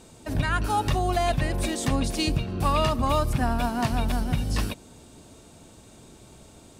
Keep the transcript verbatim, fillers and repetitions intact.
Na kopule, by w przyszłości owoc dać.